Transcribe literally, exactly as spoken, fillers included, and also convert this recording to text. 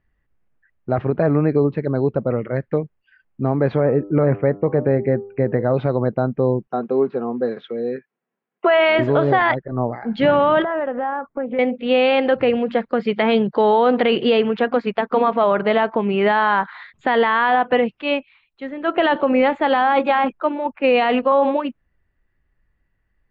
La fruta es el único dulce que me gusta, pero el resto, no, hombre, eso es los efectos que te, que, que te causa comer tanto, tanto dulce, no, hombre, eso es Pues, algo o de sea, verdad que no va. yo la verdad, pues yo entiendo que hay muchas cositas en contra y, y hay muchas cositas como a favor de la comida salada, pero es que yo siento que la comida salada ya es como que algo muy